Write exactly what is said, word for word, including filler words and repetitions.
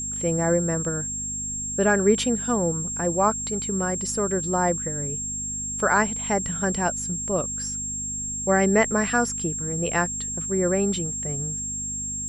thing I remember, but on reaching home, I walked into my disordered library, for I had had to hunt out some books, where I met my housekeeper in the act of rearranging things.